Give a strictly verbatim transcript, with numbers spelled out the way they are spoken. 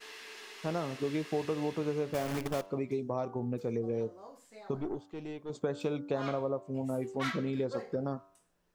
है ना? क्योंकि फ़ोटोज़ वोटोज़ जैसे फैमिली के साथ कभी कहीं बाहर घूमने चले गए, तो भी उसके लिए कोई स्पेशल कैमरा वाला फ़ोन आईफ़ोन तो नहीं ले सकते ना।